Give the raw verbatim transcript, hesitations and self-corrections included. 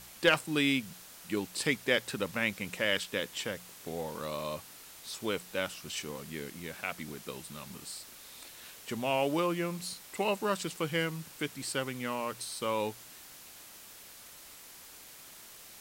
definitely you'll take that to the bank and cash that check for uh, Swift. That's for sure. You're you're happy with those numbers. Jamal Williams, twelve rushes for him, fifty-seven yards. So